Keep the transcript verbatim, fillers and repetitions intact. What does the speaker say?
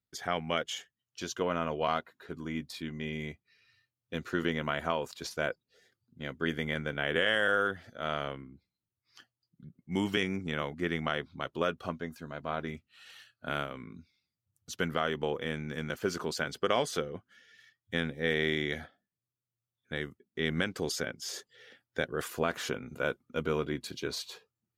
how much just going on a walk could lead to me improving in my health. Just that, you know, breathing in the night air, um, moving, you know, getting my, my blood pumping through my body. Um, it's been valuable in, in the physical sense, but also in a, in a, a mental sense, that reflection, that ability to just